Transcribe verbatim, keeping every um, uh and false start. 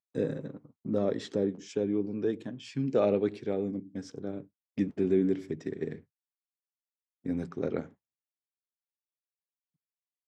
Eee, daha işler güçler yolundayken şimdi araba kiralanıp mesela gidilebilir Fethiye'ye, Yanıklar'a.